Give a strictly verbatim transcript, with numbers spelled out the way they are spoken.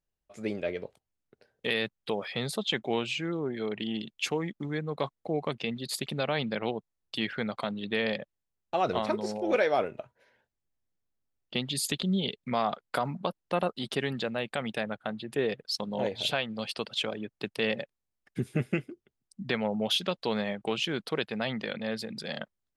でいいんだけど。えーっと、偏差値ごじゅうよりちょい上の学校が現実的なラインだろうっていう風な感じで、あ、まあでもちあゃんとそこぐの、らいはあるんだ。現実的に、まあ、頑張ったらいけるんじゃないかみたいな感じで、その、はいはい。社員の人たちは言ってて、でも模試だとね、ごじゅう取れてないんだよね、全然。